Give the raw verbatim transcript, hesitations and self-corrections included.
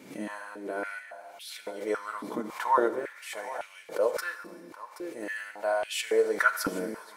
and uh, just going to give you a little quick tour of it, show you how I built it, and uh, show you the guts of it.